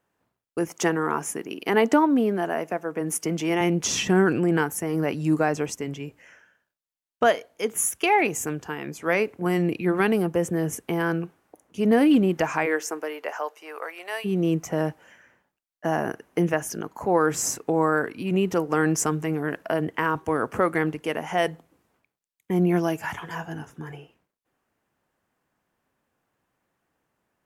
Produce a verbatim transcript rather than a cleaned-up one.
with generosity. And I don't mean that I've ever been stingy, and I'm certainly not saying that you guys are stingy. But it's scary sometimes, right? When you're running a business and you know you need to hire somebody to help you, or you know you need to uh, invest in a course, or you need to learn something, or an app or a program to get ahead. And you're like, I don't have enough money.